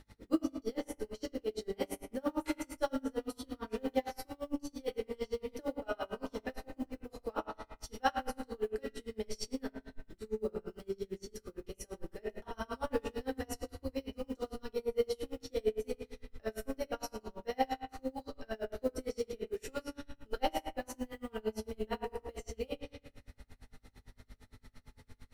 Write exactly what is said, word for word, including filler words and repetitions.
Beau qui direct, c'est Wish Pocket Jeunesse. Dans cette histoire, nous allons suivre un jeune garçon qui a déménagé huit ans auparavant, qui n'a pas trop compris pourquoi, qui va résoudre le code d'une machine, d'où euh, on a dit le titre, le casseur de code. Apparemment, le jeune homme va se retrouver donc dans une organisation qui a été euh, fondée par son grand-père pour euh, protéger quelque chose. Bref, personnellement, le résumé m'a beaucoup fasciné.